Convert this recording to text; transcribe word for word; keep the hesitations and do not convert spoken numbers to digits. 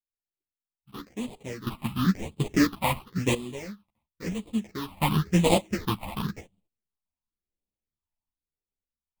Das Hochhaltegebiet besteht aus Wäldern, welche zum Großteil von Privatbesitz sind.